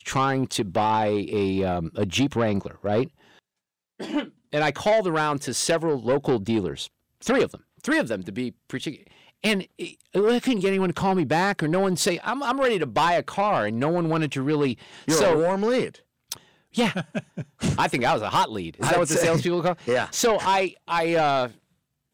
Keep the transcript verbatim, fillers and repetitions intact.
trying to buy a um, a Jeep Wrangler, right? And I called around to several local dealers, three of them, three of them to be particular. And I couldn't get anyone to call me back, or no one say, I'm I'm ready to buy a car, and no one wanted to really. You're so, a warm lead. Yeah. I think I was a hot lead. Is that I'd what the say. salespeople call? Yeah. So I, I, uh,